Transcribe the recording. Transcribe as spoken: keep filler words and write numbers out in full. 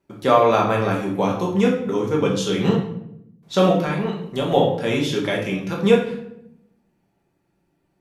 cho là mang lại hiệu quả tốt nhất đối với bệnh suyễn. Sau một tháng, nhóm một thấy sự cải thiện thấp nhất.